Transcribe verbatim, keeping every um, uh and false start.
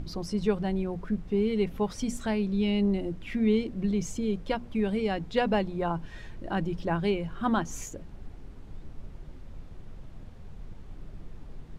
Son Cisjordanie occupée, les forces israéliennes tuées, blessées et capturées à Jabalia, a déclaré Hamas.